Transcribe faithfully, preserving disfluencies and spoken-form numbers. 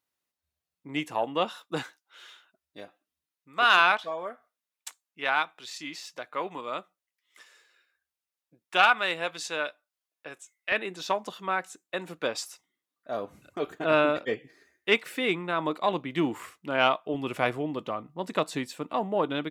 niet handig. Ja. Maar, ja, precies, daar komen we. Daarmee hebben ze het en interessanter gemaakt en verpest. Oh, oké. Okay. Uh, okay. Ik ving namelijk alle Bidoof. Nou ja, onder de vijfhonderd dan. Want ik had zoiets van, oh mooi, dan heb ik